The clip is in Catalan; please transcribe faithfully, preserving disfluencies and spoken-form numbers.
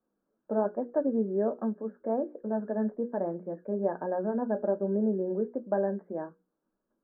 Però aquesta divisió enfosqueix les grans diferències que hi ha a la zona de predomini lingüístic valencià.